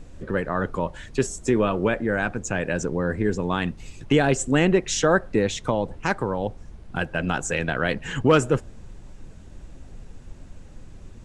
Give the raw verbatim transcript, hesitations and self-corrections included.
a great article. Just to uh, whet your appetite, as it were, here's a line. The Icelandic shark dish called hakkarol, I, I'm not saying that right, was the